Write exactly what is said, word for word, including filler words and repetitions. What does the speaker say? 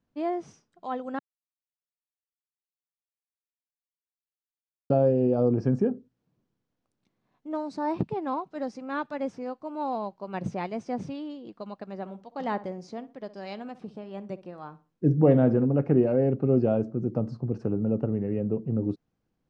o alguna ¿La de adolescencia? No, sabes que no, pero sí me ha aparecido como comerciales y así, y como que me llamó un poco la atención, pero todavía no me fijé bien de qué va. Es buena, yo no me la quería ver, pero ya después de tantos comerciales me la terminé viendo y me gustó.